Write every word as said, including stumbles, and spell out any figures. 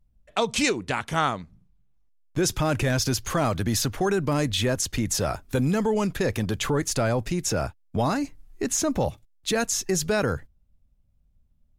L Q dot com. This podcast is proud to be supported by Jets Pizza, the number one pick in Detroit-style pizza. Why? It's simple. Jets is better.